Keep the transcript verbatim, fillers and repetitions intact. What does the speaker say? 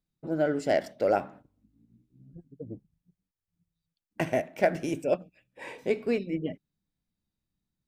Una lucertola. Eh, capito? E quindi nie